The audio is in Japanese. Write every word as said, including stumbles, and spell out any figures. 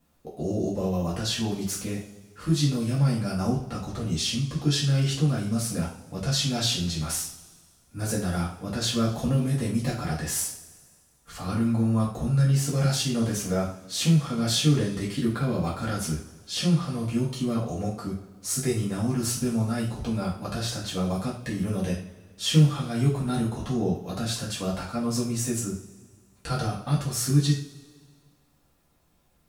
大叔母は私を見つけ、不治の病が治ったことに心服しない人がいますが、私が信じます。なぜなら私はこの目で見たからです。ファールンゴンはこんなに素晴らしいのですが、春波が修練できるかは分からず、春波の病気は重く、すでに治る術もないことが私たちは分かっているので、春波が良くなることを私たちは高望みせず、ただあと数日